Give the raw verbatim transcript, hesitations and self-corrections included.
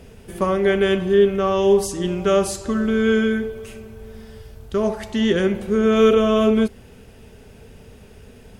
Gefangenen hinaus in das Glück, doch die Empörer müssen